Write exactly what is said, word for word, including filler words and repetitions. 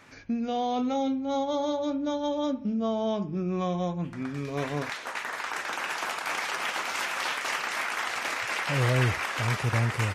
La la la la la la la. Hey, hey, danke, danke.